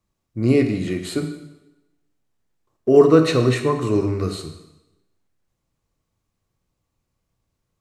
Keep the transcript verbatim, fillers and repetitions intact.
Niye diyeceksin? Orada çalışmak zorundasın.